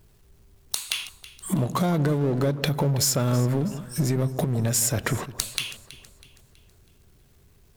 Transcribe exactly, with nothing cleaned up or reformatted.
mukaaga bw'ogattako musanvu ziba kkumi na ssatu.